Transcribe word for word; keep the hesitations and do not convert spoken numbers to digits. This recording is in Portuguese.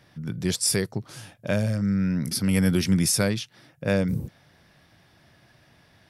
deste século, um, se não me engano em dois mil e seis. Um,